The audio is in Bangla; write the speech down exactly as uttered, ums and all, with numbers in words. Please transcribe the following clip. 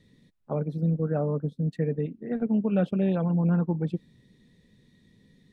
আবার কিছুদিন করি, আবার কিছুদিন ছেড়ে দেই। এরকম করলে আসলে আমার মনে হয় না খুব বেশি